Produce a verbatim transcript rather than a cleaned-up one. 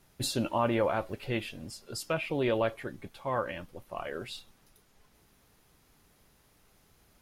Used in audio applications, especially electric guitar amplifiers.